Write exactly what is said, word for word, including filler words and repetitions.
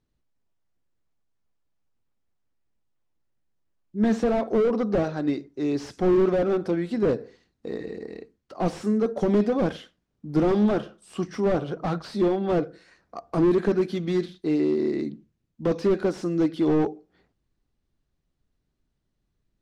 Mesela orada da hani e, spoiler vermem tabii ki de e, aslında komedi var, dram var, suç var, aksiyon var. A- Amerika'daki bir e, Batı yakasındaki o